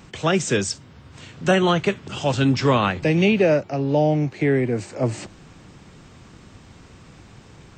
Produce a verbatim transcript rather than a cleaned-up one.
places. They like it hot and dry. They need a, a long period of, of